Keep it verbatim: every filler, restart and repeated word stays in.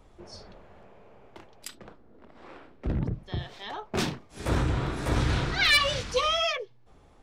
What the hell? Ah, he's dead!